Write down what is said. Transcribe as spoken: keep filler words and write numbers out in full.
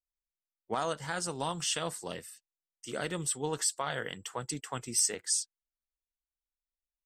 While it has a long shelf life, the items will expire in twenty twenty-six.